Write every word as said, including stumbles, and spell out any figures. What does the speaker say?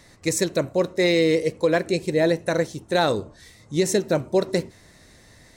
que es el transporte escolar que en general está registrado, y es el transporte